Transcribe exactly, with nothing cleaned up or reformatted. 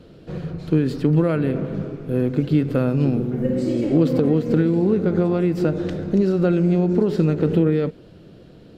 То есть убрали э, какие-то ну, острые, острые углы, как говорится. Они задали мне вопросы, на которые я